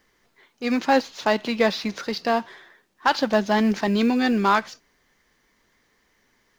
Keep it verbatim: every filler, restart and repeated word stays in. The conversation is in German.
ebenfalls Zweitligaschiedsrichter, hatte bei seinen Vernehmungen Marks